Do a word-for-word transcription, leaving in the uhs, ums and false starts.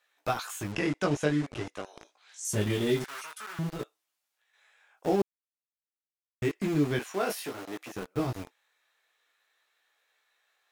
Parce Gaëtan, salut Gaëtan. Salut Alex, bonjour tout le monde. On est une nouvelle fois sur un épisode Boarding.